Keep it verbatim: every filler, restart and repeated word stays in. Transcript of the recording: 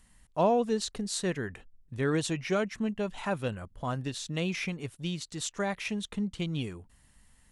All this considered, there is a judgment of heaven upon this nation if these distractions continue.